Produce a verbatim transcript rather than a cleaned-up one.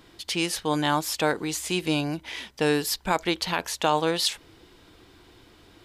Entities will now start receiving those property tax dollars